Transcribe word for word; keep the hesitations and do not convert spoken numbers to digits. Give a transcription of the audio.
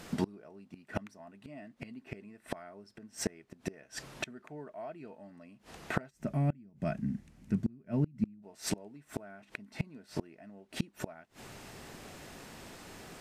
Blue L E D comes on again, indicating the file has been saved to disk. To record audio only, press the audio button. The blue L E D will slowly flash continuously and will keep flashing